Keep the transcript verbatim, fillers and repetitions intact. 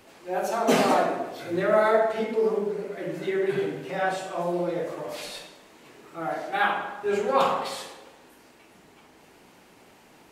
That's how wide it is. And there are people who, in theory, can cast all the way across. All right, now, there's rocks.